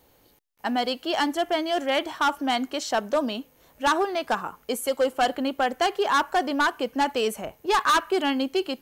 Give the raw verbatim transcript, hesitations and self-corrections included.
अमेरिकी entrepreneur red Hoffmann के शब्दों में राहुल ने कहा, इससे कोई फर्क नहीं पड़ता कि आपका दिमाग कितना तेज है या आपकी रणनीति कितनी